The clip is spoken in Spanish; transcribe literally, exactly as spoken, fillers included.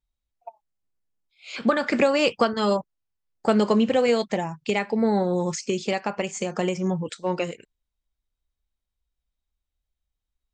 Bueno, es que probé, cuando, cuando comí probé otra, que era como si te dijera caprese, acá le decimos, supongo que